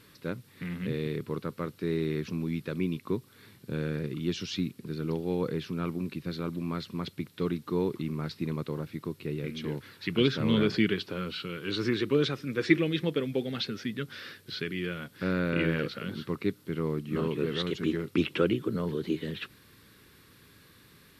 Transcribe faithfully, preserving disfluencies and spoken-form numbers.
Uh-huh. eh, por otra parte es muy vitamínico. Eh, y eso sí, desde luego es un álbum, quizás el álbum más, más pictórico y más cinematográfico que haya hecho. Si puedes no ahora. decir estas, es decir, si puedes decir lo mismo pero un poco más sencillo, sería eh, ideal, ¿sabes? ¿Por qué? Pero yo... No, yo es que pi- yo... pictórico no lo digas.